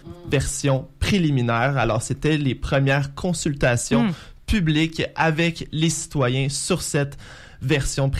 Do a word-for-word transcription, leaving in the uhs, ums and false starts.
version préliminaire. Alors, c'était les premières consultations mmh. publiques avec les citoyens sur cette version préliminaire.